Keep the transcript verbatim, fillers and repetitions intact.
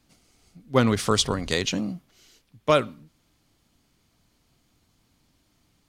when we first were engaging. But